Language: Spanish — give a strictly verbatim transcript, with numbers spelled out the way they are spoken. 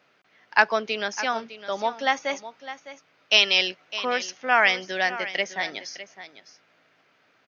A continuación, a continuación tomó, clases tomó clases en el Cours Florent durante tres años.